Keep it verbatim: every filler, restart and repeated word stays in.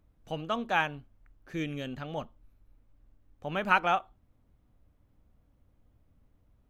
ผมต้องการคืนเงินทั้งหมดผมไม่พักแล้ว